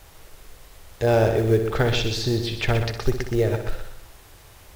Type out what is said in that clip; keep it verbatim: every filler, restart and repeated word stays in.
uh, it would crash as soon as you tried to click the app.